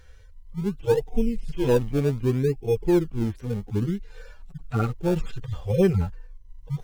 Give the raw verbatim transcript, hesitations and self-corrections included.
কিন্তু যখনই কিছু অর্জনের জন্য কঠোর পরিশ্রম করি তারপর সেটা হয় না,